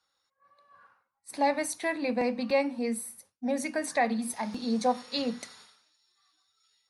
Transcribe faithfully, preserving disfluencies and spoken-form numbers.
Sylvester Levay began his musical studies at the age of eight.